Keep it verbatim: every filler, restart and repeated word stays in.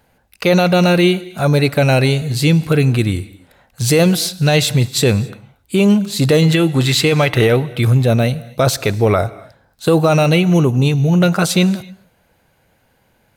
केनाडानारि-आमेरिकानारि gym फोरोंगिरि James नाइस्मिथजों इं जिदाइनजौ गुजिसे मायथाइयाव दिहुनजानाय बास्केटबला जौगानानै मुलुगनि मुंदांखासिन